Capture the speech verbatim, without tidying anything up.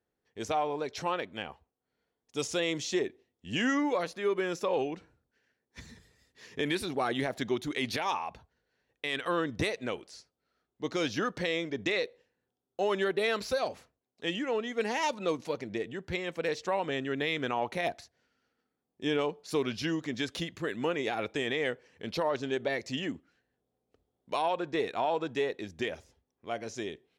It's all electronic now. It's the same shit. You are still being sold. And this is why you have to go to a job and earn debt notes, because you're paying the debt on your damn self. And you don't even have no fucking debt. You're paying for that straw man, your name in all caps. You know, so the Jew can just keep printing money out of thin air and charging it back to you. All the debt, all the debt is death. Like I said,